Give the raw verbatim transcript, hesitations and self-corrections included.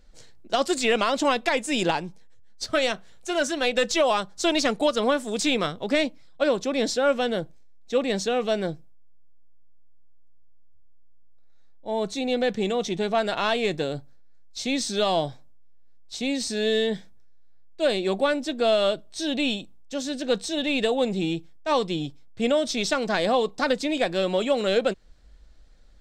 然后自己人马上冲来盖自己栏，所以啊，真的是没得救啊！所以你想郭怎么会服气嘛 ？OK， 哎呦，九点十二分了，九点十二分了。哦，纪念被皮诺奇推翻的阿叶德，其实哦，其实对有关这个智力，就是这个智力的问题，到底皮诺奇上台以后，他的经济改革有没有用呢？有一本。